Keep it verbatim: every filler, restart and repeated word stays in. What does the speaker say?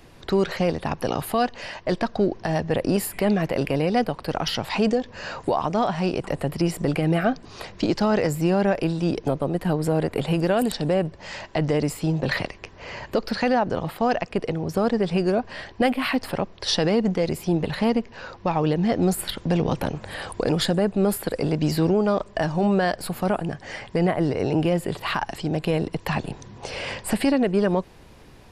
دكتور خالد عبد الغفار التقوا برئيس جامعة الجلالة دكتور أشرف حيدر وأعضاء هيئة التدريس بالجامعة في إطار الزيارة اللي نظمتها وزارة الهجرة لشباب الدارسين بالخارج. دكتور خالد عبد الغفار أكد أن وزارة الهجرة نجحت في ربط شباب الدارسين بالخارج وعلماء مصر بالوطن، وأنه شباب مصر اللي بيزورونا هم سفراءنا لنقل الإنجاز اللي اتحقق في مجال التعليم. سفيرة نبيلة